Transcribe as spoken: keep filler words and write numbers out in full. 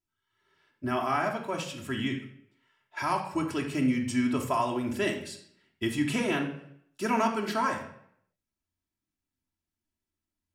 Now, I have a question for you. How quickly can you do the following things? If you can, get on up and try it.